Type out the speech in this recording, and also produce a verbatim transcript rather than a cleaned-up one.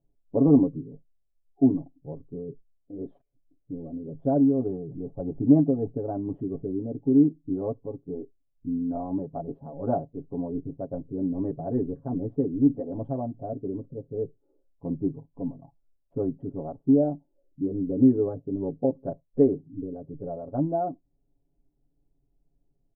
Por dos motivos. Uno, porque es su aniversario de, de fallecimiento de este gran músico Freddie Mercury, y dos, porque no me pares ahora, que es como dice esta canción, no me pares, déjame seguir, queremos avanzar, queremos crecer contigo, cómo no. Soy Chuso García, bienvenido a este nuevo podcast T de la Tetera Garganda.